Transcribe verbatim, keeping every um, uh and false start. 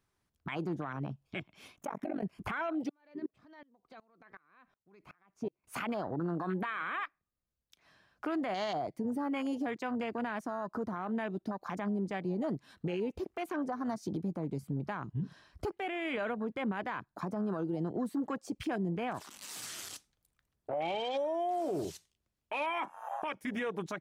많이들 좋아하네. 자, 그러면 다음 주말에는 편한 복장으로다가 우리 다 같이 산에 오르는 겁니다. 그런데 등산행이 결정되고 나서 그 다음 날부터 과장님 자리에는 매일 택배 상자 하나씩이 배달됐습니다. 음? 택배를 열어볼 때마다 과장님 얼굴에는 웃음꽃이 피었는데요. 오! 아, 드디어 도착.